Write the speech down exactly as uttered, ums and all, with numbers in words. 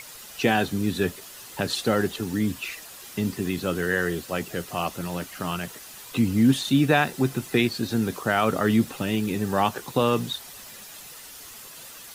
jazz music has started to reach into these other areas like hip hop and electronic. Do you see that with the faces in the crowd? Are you playing in rock clubs?